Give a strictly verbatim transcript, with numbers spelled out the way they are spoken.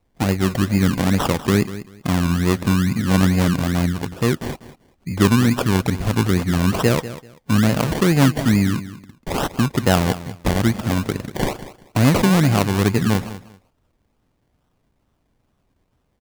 I will give you an honest update on working one-on-one online with a coach, getting into a competitor non-scout, and I also want to speak about body confidence. I also want to have a little bit more